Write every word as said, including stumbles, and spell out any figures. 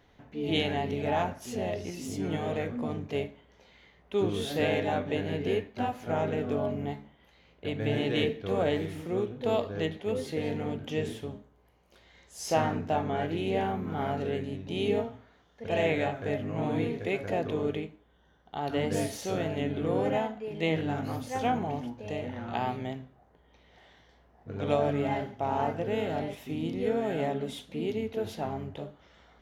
piena di grazia, il Signore è con te. Tu sei la benedetta fra le donne, e benedetto è il frutto del tuo seno, Gesù. Santa Maria, Madre di Dio, prega per noi peccatori, adesso e nell'ora della nostra morte. Amen. Gloria al Padre, al Figlio e allo Spirito Santo,